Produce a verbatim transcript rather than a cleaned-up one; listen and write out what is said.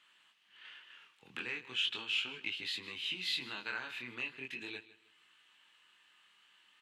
Ο Μπλέικ ωστόσο είχε συνεχίσει να γράφει μέχρι την τελευταία.